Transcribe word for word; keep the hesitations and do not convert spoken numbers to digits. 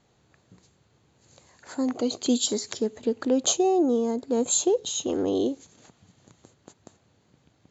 фантастические приключения для всей семьи